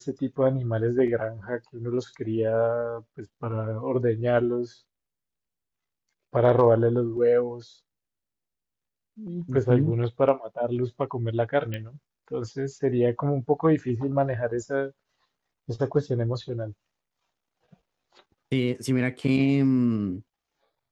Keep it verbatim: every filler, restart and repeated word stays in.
este tipo de animales de granja que uno los cría pues para ordeñarlos, para robarle los huevos y pues Ujú. algunos para matarlos, para comer la carne, ¿no? Entonces sería como un poco difícil manejar esa, esa cuestión emocional. Eh, sí, mira que, mm,